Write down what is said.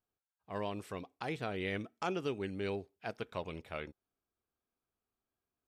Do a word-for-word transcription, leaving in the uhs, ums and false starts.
are on from eight a m under the windmill at the Cobb and Co.